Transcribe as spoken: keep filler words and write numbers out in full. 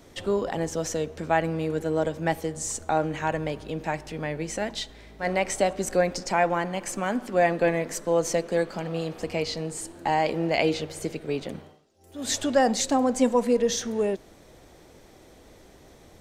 And it's also providing me with a lot of methods on how to make impact through my research. My next step is going to Taiwan next month, where I'm going to explore circular economy implications uh, in the Asia-Pacific region. Os estudantes estão a desenvolver as suas